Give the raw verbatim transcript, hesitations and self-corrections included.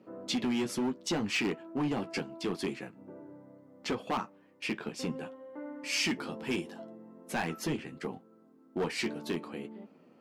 基督耶稣降世为要拯救罪人。这话是可信的，是可佩的。在罪人中，我是个罪魁，